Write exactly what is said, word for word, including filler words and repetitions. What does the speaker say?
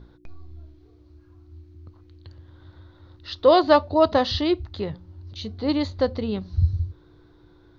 что за код ошибки четыреста три